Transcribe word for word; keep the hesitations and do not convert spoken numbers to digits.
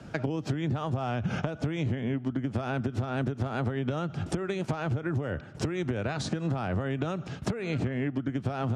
Well, three now five at three five bid five bid five. Are you done? Thirty five hundred where? Three bid asking five. Are you done? Three five.